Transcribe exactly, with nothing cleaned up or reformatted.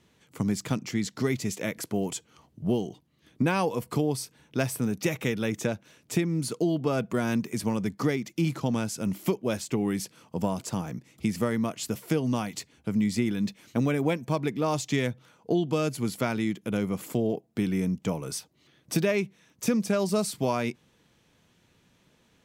from his country's greatest export, wool. Now, of course, less than a decade later, Tim's Allbird brand is one of the great e-commerce and footwear stories of our time. He's very much the Phil Knight of New Zealand, and when it went public last year, Allbirds was valued at over four billion dollars. Today, Tim tells us why